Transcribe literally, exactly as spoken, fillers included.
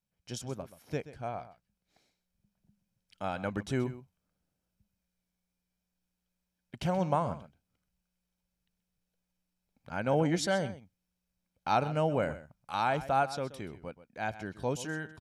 just with a thick cock. Uh, number two, Kellen Mond. I know what you're saying. Out of nowhere. I thought so too, but after closer